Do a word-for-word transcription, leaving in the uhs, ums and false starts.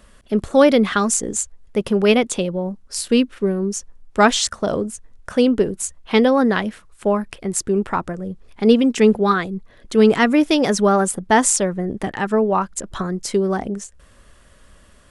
Employed in houses, they can wait at table, sweep rooms, brush clothes, clean boots, handle a knife, fork, and spoon properly, and even drink wine, doing everything as well as the best servant that ever walked upon two legs.